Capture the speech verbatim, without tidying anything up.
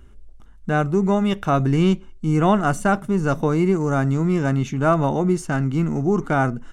در دو گام قبلی ایران از سقف ذخایر اورانیومی غنی شده و آب سنگین عبور کرد